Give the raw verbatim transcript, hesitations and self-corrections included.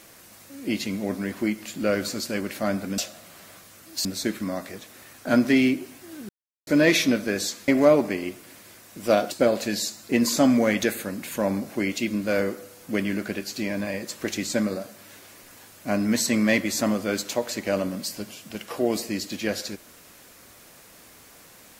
eating ordinary wheat loaves as they would find them in the supermarket. And the explanation of this may well be that spelt is in some way different from wheat, even though when you look at its D N A it's pretty similar, and missing maybe some of those toxic elements that, that cause these digestive.